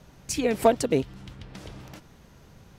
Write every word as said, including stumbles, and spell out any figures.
here in front of me.